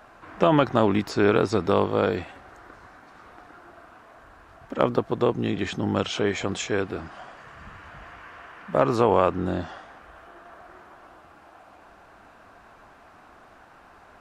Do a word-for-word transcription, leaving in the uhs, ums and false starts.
Domek na ulicy Rezedowej, prawdopodobnie gdzieś numer sześćdziesiąt siedem. Bardzo ładny.